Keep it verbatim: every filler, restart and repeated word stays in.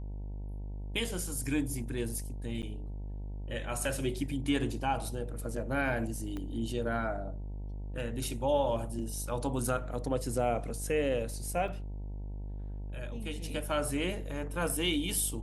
Pensa essas grandes empresas que têm é, acesso a uma equipe inteira de dados, né, para fazer análise e gerar é, dashboards, automatizar, automatizar processos, sabe? É, o que a gente quer Entendi. fazer é trazer isso